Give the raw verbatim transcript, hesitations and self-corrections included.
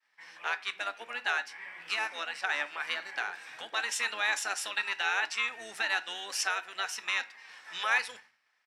aqui pela comunidade, que agora já é uma realidade. Comparecendo a essa solenidade, o vereador Sávio Nascimento, mais um